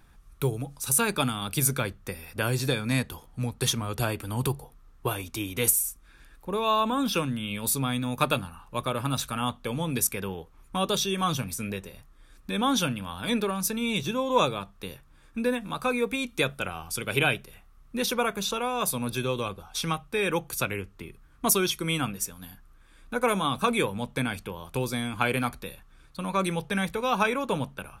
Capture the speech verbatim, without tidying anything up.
どうも、ささやかな気遣いって大事だよねと思ってしまうタイプの男、ワイティー です。これはマンションにお住まいの方ならわかる話かなって思うんですけど、まあ私マンションに住んでて、でマンションにはエントランスに自動ドアがあって、でね、まあ鍵をピーってやったらそれが開いて、でしばらくしたらその自動ドアが閉まってロックされるっていう、まあそういう仕組みなんですよね。だからまあ鍵を持ってない人は当然入れなくて、その鍵持ってない人が入ろうと思ったら